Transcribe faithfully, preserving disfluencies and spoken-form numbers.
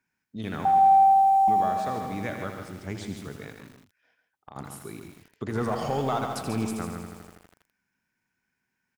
you know, of our show, be that representation for them, honestly. Because there's a whole lot of twenty-something